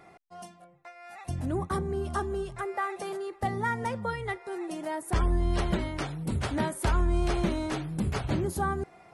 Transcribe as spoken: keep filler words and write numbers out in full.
నువ్వు అమ్మి అమ్మి అంటాంటే నీ పెళ్ళాన్నైపోయినట్టుందిరా సామి నా సామి నిన్ను స్వామి